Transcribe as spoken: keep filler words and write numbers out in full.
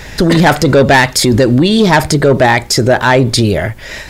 So we have to go back to that. We have to go back to the idea